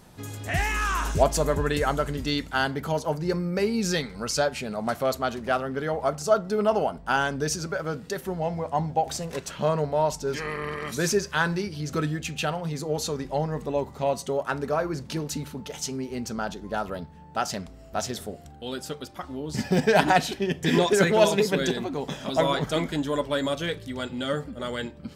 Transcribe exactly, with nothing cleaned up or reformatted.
What's up everybody, I'm Duck Knee Deep, and because of the amazing reception of my first Magic the Gathering video, I've decided to do another one. And this is a bit of a different one. We're unboxing Eternal Masters. Yes. This is Andy. He's got a YouTube channel. He's also the owner of the local card store, and the guy who was guilty for getting me into Magic the Gathering. That's him. That's his fault. All it took was Pack Wars. Actually, did not take it wasn't even difficult. I was I like, Duncan, do you want to play Magic? You went no, and I went,